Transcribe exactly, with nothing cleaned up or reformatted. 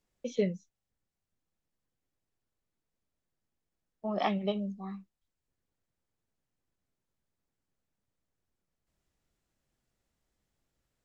Patience. Ôi anh Linh ra.